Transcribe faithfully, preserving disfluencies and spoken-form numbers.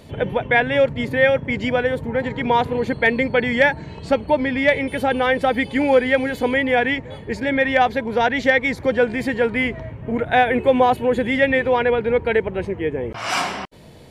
पहले और तीसरे और पीजी वाले जो स्टूडेंट जिनकी मास प्रमोशन पेंडिंग पड़ी हुई है सबको मिली है, इनके साथ नाइंसाफ़ी क्यों हो रही है मुझे समझ नहीं आ रही। इसलिए मेरी आपसे गुजारिश है कि इसको जल्दी से जल्दी पूरा इनको मास प्रमोशन दी जाए, नहीं तो आने वाले दिनों में कड़े प्रदर्शन किए जाएंगे।